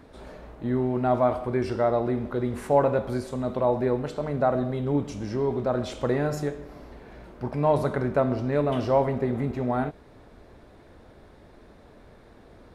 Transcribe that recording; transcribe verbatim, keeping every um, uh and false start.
e o Navarro poder jogar ali um bocadinho fora da posição natural dele, mas também dar-lhe minutos de jogo, dar-lhe experiência, porque nós acreditamos nele, é um jovem, tem vinte e um anos.